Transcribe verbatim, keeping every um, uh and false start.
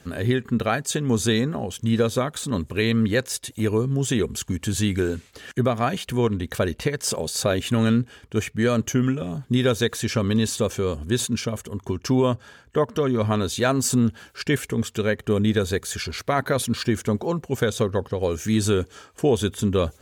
erhielten dreizehn Museen aus Niedersachsen und Bremen jetzt ihre Museumsgütesiegel. Überreicht wurden die Qualitätsauszeichnungen durch Björn Tümmler, niedersächsischer Minister für Wissenschaft und Kultur, Doktor Johannes Janssen, Stiftungsdirektor Niedersächsische Sparkassenstiftung und Professor Doktor Rolf Wiese, Vorsitzender